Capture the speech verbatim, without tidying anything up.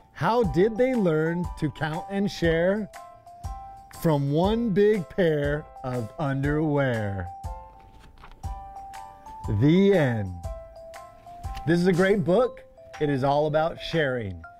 How did they learn to count and share? From one big pair of underwear. The end. This is a great book. It is all about sharing.